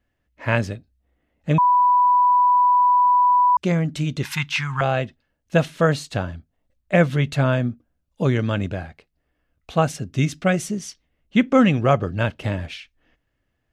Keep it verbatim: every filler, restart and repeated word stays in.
has it. And guaranteed to fit your ride the first time, every time, or your money back. Plus, at these prices, you're burning rubber, not cash.